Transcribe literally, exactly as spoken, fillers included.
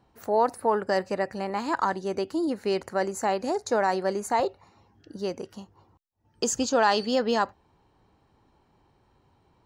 Fourth fold करके रख लेना है। और ये देखें ये विड्थ वाली साइड है, चौड़ाई वाली साइड, ये देखें इसकी चौड़ाई भी अभी आप